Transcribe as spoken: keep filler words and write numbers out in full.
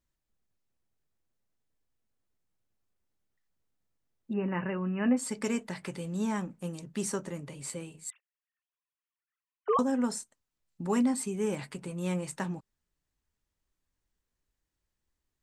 Y en las reuniones secretas que tenían en el piso treinta y seis, todas las buenas ideas que tenían estas mujeres